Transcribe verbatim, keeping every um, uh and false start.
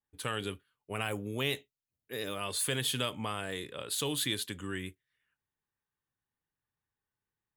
in terms of when I went, you know, I was finishing up my associate's degree.